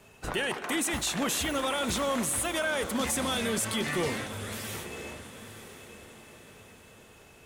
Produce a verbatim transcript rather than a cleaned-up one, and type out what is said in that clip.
Пять тысяч мужчина в оранжевом забирает максимальную скидку.